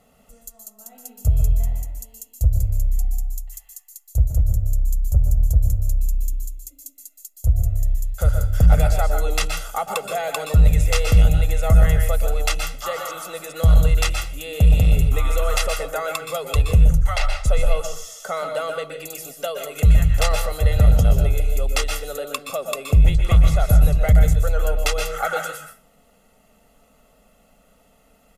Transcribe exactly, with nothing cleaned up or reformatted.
I got chopper with me. I put a bag on them niggas' head. Young niggas out here ain't fucking with me. Jack juice niggas know I'm litty. Yeah, yeah. Niggas always talking down, you broke, nigga. Tell your hoes, calm down, baby, give me some throat, nigga. Run from it, ain't no joke, nigga. Yo, bitch finna let me poke, nigga. Big, big chops in the back of the sprinter, little boy. I bet you.